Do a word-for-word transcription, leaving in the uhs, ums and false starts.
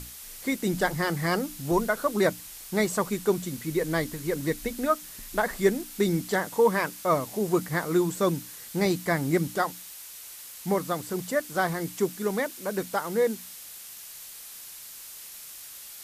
Khi tình trạng hạn hán vốn đã khốc liệt, ngay sau khi công trình thủy điện này thực hiện việc tích nước đã khiến tình trạng khô hạn ở khu vực hạ lưu sông ngày càng nghiêm trọng. Một dòng sông chết dài hàng chục km đã được tạo nên